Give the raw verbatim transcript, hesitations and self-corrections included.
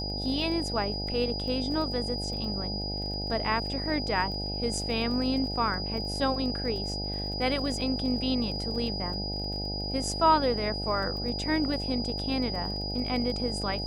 He and his wife paid occasional visits to England, but after her death, his family and farm had so increased that it was inconvenient to leave them. His father, therefore, returned with him to Canada and ended his life